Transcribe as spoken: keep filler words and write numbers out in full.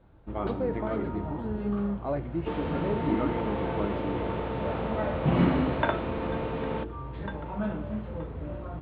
To je fajn. Mm. Ale když to není, tak to